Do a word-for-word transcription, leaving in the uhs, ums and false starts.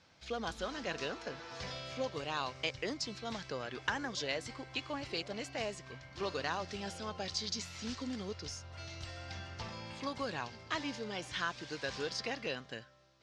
Inflamação na garganta? Flogoral é anti-inflamatório, analgésico e com efeito anestésico. Flogoral tem ação a partir de cinco minutos. Flogoral, alívio mais rápido da dor de garganta.